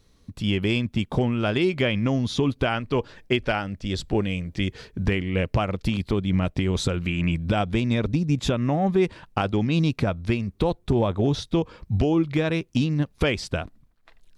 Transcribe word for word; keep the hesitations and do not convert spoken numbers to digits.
eventi con la Lega e non soltanto, e tanti esponenti del partito di Matteo Salvini. Da venerdì diciannove a domenica ventotto agosto, Bolgare in festa.